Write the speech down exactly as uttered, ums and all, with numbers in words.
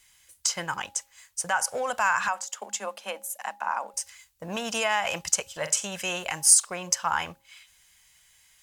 tonight. So that's all about how to talk to your kids about the media, in particular T V and screen time.